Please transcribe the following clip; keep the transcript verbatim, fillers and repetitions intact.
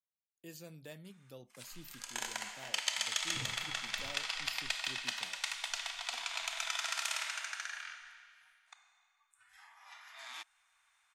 És endèmic del Pacífic oriental, de clima tropical i subtropical.